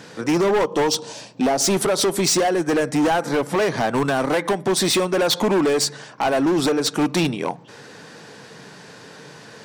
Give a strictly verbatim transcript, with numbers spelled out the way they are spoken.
Perdido votos, las cifras oficiales de la entidad reflejan una recomposición de las curules a la luz del escrutinio.